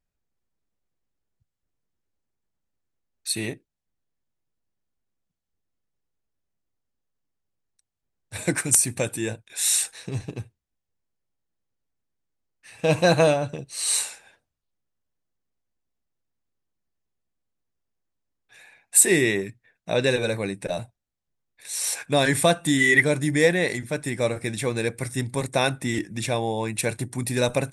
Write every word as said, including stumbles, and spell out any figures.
Sì, con simpatia. Sì, ha delle belle qualità. No, infatti ricordi bene, infatti ricordo che diciamo nelle partite importanti, diciamo in certi punti della partita